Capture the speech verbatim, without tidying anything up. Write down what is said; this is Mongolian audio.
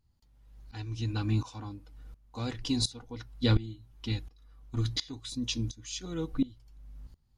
Аймгийн намын хороонд Горькийн сургуульд явъя гээд өргөдөл өгсөн чинь зөвшөөрөөгүй.